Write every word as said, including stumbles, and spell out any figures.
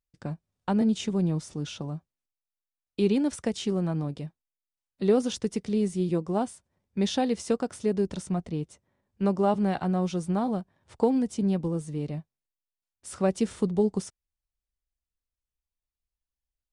Она ничего не услышала. Ирина вскочила на ноги. Слезы, что текли из ее глаз, мешали все как следует рассмотреть, но главное она уже знала, в комнате не было зверя. Схватив футболку с